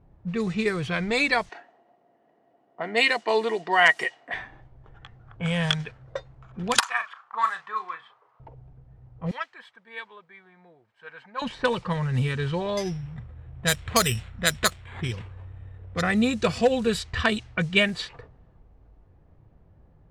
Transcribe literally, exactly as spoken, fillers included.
do here is I made up I made up a little bracket, and what that's going to do is I want this to be able to be removed. So there's no silicone in here. There's all that putty, that duct seal. But I need to hold this tight against